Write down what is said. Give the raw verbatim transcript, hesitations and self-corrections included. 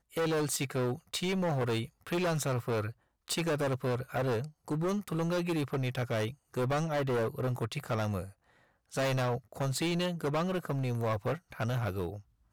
L L C खौ थि महरै फ्रीलान्सारफोर, थिखादारफोर आरो गुबुन थुलुंगागिरिफोरनि थाखाय गोबां आयदायाव रोंग'थि खालामो, जायनाव खनसेयैनो गोबां रोखोमनि मुवाफोर थानो हागौ।